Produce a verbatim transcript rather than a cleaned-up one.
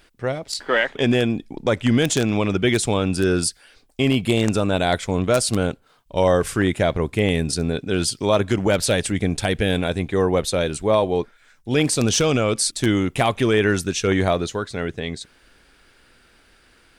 perhaps? Correct. And then, like you mentioned, one of the biggest ones is any gains on that actual investment are free capital gains. And there's a lot of good websites where you can type in, I think your website as well, well, links on the show notes to calculators that show you how this works and everything.